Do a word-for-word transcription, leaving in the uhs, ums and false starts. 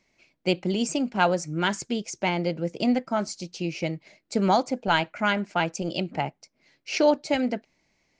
Their policing powers must be expanded within the Constitution to multiply crime-fighting impact. Short-term